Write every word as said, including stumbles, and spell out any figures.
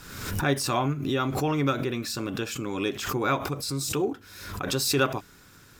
Hey Tom, yeah, I'm calling about getting some additional electrical outputs installed. I just set up a